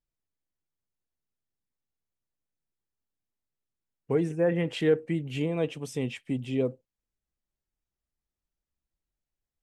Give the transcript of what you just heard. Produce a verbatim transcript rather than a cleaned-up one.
Pois é, a gente ia pedindo, aí, tipo assim, a gente pedia.